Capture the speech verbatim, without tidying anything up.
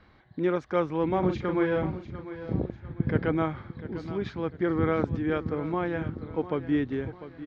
Мне рассказывала мамочка моя, как она услышала первый раз девятого мая о победе.